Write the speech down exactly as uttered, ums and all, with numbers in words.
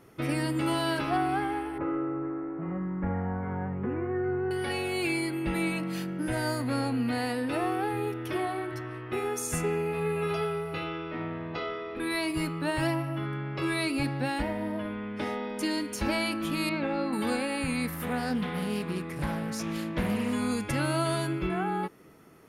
Because you don't know